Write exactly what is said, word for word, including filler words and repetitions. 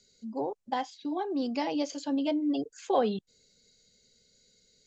amigo da sua amiga e essa sua amiga nem foi.